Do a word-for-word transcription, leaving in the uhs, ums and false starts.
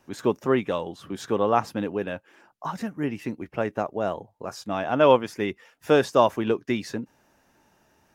We scored three goals. We've scored a last-minute winner. I don't really think we played that well last night. I know, obviously, first half we looked decent.